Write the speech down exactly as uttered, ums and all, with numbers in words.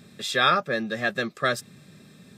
the shop and to have them press